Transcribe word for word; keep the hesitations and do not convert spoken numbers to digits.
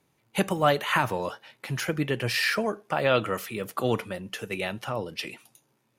Hippolyte Havel contributed a short biography of Goldman to the anthology.